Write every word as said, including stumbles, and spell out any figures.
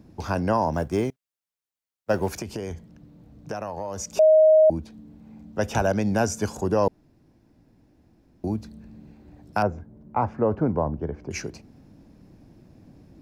یوحنا آمده و گفته که در آغاز بود و کلمه نزد خدا بود، از افلاطون وام گرفته شدیم.